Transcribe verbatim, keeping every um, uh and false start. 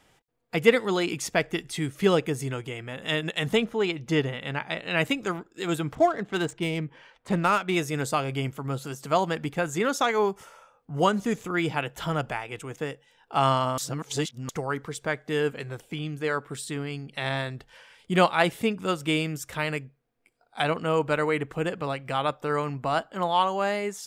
I didn't really expect it to feel like a Xeno game, and and, and thankfully it didn't. And I and I think the it was important for this game to not be a Xenosaga game for most of this development, because Xenosaga one through three had a ton of baggage with it, um, some story perspective and the themes they are pursuing. And you know, I think those games kind of, I don't know a better way to put it, but like got up their own butt in a lot of ways.